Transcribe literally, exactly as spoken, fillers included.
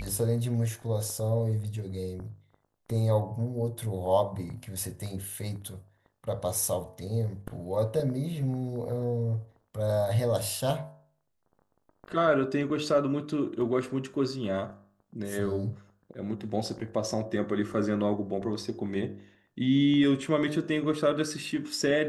Essa além de musculação e videogame, tem algum outro hobby que você tem feito para passar o tempo, ou até mesmo para relaxar? Cara, eu tenho gostado muito, eu gosto muito de cozinhar, né? Eu, Sim. é muito bom você passar um tempo ali fazendo algo bom para você comer. E ultimamente eu tenho gostado de assistir séries